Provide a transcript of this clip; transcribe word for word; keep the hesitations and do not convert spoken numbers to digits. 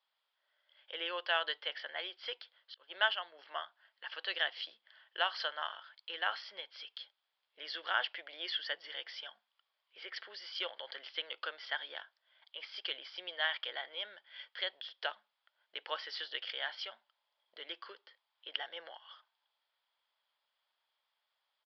Et les auteurs de textes analytiques sur l'image en mouvement, la photographie, l'art sonore et l'art cinétique. Les ouvrages publiés sous sa direction, les expositions dont elle signe le commissariat, ainsi que les séminaires qu'elle anime, traitent du temps, des processus de création, de l'écoute et de la mémoire.